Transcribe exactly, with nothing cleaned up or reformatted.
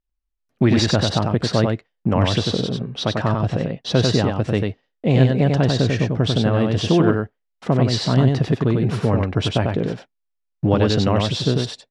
We discussed topics like narcissism, psychopathy, sociopathy, and antisocial personality disorder from a scientifically informed perspective. What is a narcissist?